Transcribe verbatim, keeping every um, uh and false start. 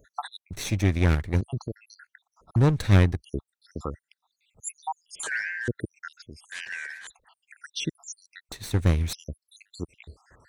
She drew the yarn together and then tied the paper over. She to survey herself.